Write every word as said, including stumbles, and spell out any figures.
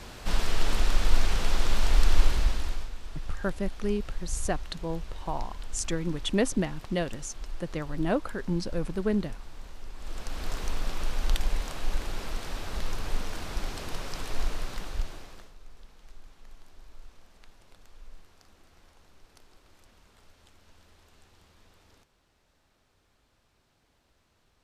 A perfectly perceptible pause, during which Miss Mapp noticed that there were no curtains over the window.